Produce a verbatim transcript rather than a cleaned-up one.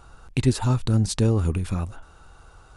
It is half done still, Holy Father.